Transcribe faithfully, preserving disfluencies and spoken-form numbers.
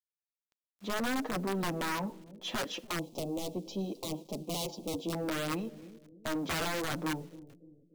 Jalan Kebun Limau, Church of the Nativity of the Blessed Virgin Mary, and Jalan Rabu.